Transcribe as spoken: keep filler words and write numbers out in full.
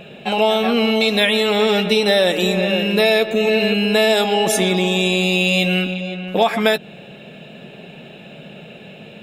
أمرا من عندنا إنا كنا مرسلين رحمة